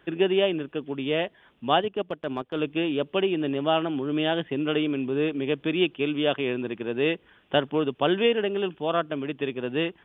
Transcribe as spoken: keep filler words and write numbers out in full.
நிர்கதியாய் நிற்கக்கூடிய பாதிக்கப்பட்ட மக்களுக்கு எப்படி இந்த நிவாரணம் முழுமையாக சென்றடையும் என்பது மிகப்பெரிய கேள்வியாக எழுந்திருக்கிறது. தற்பொழுது பல்வேறு இடங்களில் போராட்டம் வெடித்திருக்கிறது.